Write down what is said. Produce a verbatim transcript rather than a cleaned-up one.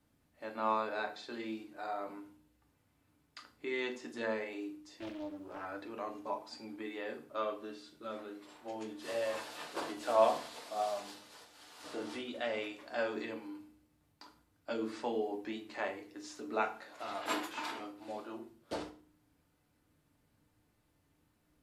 and I'm actually um, here today to uh, do an unboxing video of this lovely Voyage Air guitar, um, the V A O M oh four B K. It's the black uh, model.